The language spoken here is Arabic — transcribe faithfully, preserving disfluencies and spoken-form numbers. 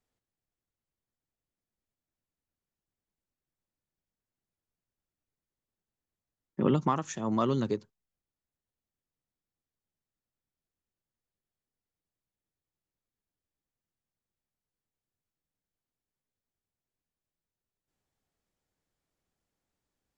يقول لك ما اعرفش، هم قالوا لنا كده.